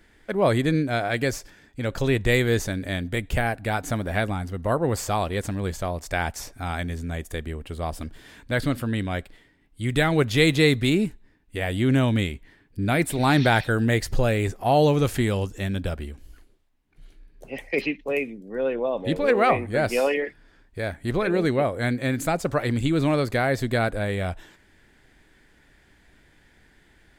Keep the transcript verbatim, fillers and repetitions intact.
Well, he didn't, uh, I guess, you know, Kalia Davis and, and Big Cat got some of the headlines, but Barber was solid. He had some really solid stats uh, in his Knights debut, which was awesome. Next one for me, Mike. You down with J J B? Yeah, you know me. Knights linebacker makes plays all over the field in the W. He played really well, man. He played well, yes. Gilliard. Yeah, he played really well. And and it's not surprising. I mean, he was one of those guys who got a uh,